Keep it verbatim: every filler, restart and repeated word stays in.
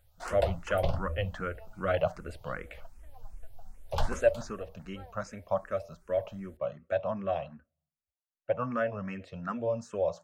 probably jump into it right after this break. This episode of the Gegenpressing podcast is brought to you by BetOnline. BetOnline remains your number one source